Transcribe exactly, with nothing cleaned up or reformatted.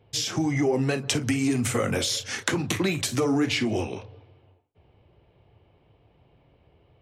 who you're meant to be, Infernus. Complete the ritual.